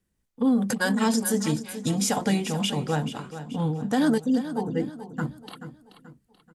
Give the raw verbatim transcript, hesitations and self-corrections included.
嗯，可能它是自己营销的一种手段吧。嗯，但是呢，就是对我的，嗯